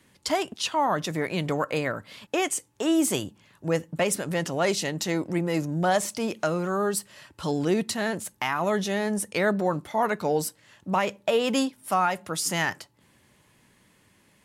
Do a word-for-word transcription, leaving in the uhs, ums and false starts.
Take charge of your indoor air. It's easy with basement ventilation to remove musty odors, pollutants, allergens, airborne particles by eighty-five percent.